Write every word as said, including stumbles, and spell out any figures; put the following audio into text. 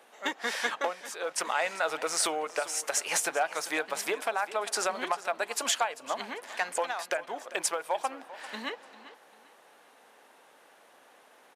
Und äh, zum einen, also das ist so das, das erste Werk, was wir, was wir im Verlag, glaube ich, zusammen mhm. gemacht haben. Da geht es um Schreiben, ne? Mhm, ganz genau. Und dein Buch in zwölf Wochen. Mhm.